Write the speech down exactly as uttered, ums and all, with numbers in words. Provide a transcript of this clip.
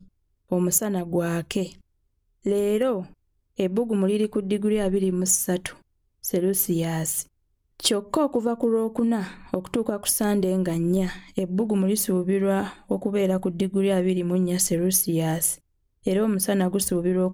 omusana gwake. Leero ebbugumu liri ku diguli abiri mu ssatu Selusiyasi. Kyokka okuva ku Lwokuna okutuuka ku Sande nga nnya ebbugumu lisuubirwa okubeera ku diguli abiri mu nnya Selusiyasi era omusana gusuubirwa